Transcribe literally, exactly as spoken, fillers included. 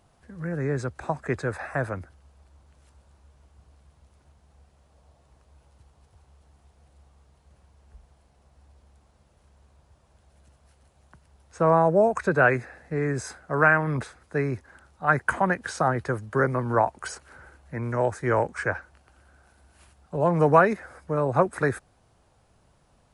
It really is a pocket of heaven. So our walk today is around the iconic site of Brimham Rocks in North Yorkshire. Along the way, we'll hopefully